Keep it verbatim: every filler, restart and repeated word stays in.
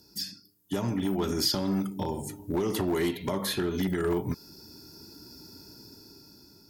Young Billy was the son of welterweight boxer libero